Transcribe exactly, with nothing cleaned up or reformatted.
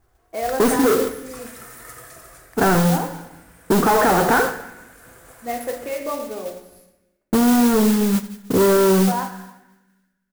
Ela tá nesse... Ah. Em qual que ela tá? Nessa Cable Girls. Hum. Hum. Tá?